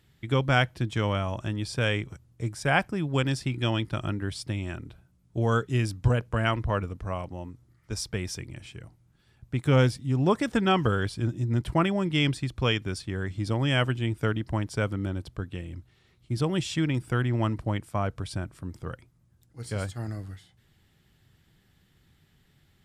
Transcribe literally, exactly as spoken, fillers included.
You go back to Joel and you say, exactly when is he going to understand? Or is Brett Brown part of the problem, the spacing issue? Because you look at the numbers, in, in the twenty-one games he's played this year, he's only averaging thirty point seven minutes per game. He's only shooting thirty-one point five percent from three. What's okay? his turnovers?